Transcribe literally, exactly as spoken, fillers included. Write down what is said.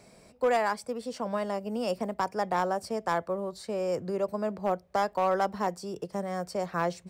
করে আর আসতে বেশি সময় লাগেনি। এখানে পাতলা ডাল আছে, তারপর হচ্ছে দুই রকমের ভর্তা, করলা ভাজি, এখানে আছে হাঁস